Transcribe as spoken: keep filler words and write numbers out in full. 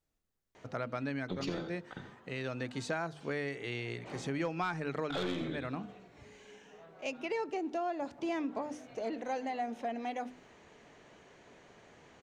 hasta la pandemia actualmente, eh, donde quizás fue eh, que se vio más el rol del enfermero, ¿no? Eh, creo que en todos los tiempos el rol del enfermero